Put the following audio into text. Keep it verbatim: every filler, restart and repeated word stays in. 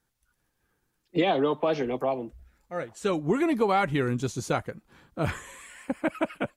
Yeah, real pleasure. No problem. All right. So we're going to go out here in just a second. Uh,